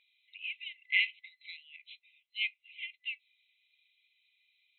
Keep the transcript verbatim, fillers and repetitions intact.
Even after college, you have to